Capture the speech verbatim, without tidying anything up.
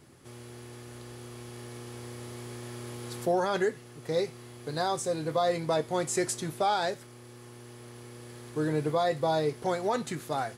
It's four hundred, okay? But now instead of dividing by zero point six two five, we're going to divide by zero point one two five.